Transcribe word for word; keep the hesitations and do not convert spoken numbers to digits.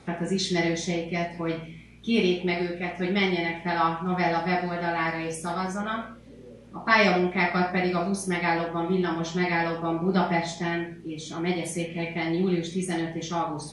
az ismerőseiket, hogy kérjék meg őket, hogy menjenek fel a novella weboldalára és szavazzanak. A pályamunkákat pedig a buszmegállókban, villamos megállókban Budapesten és a megyeszékhelyeken július tizenötödikén és augusztus